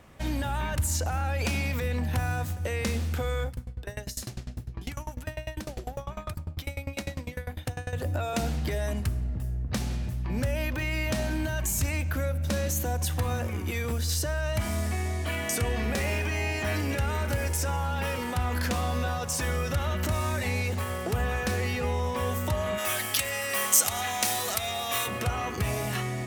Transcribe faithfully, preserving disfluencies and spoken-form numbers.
Nuts, I even have a purpose. You've been walking in your head again. Maybe in that secret place, that's what you said. So maybe another time I'll come out to the party where you'll forget all about me.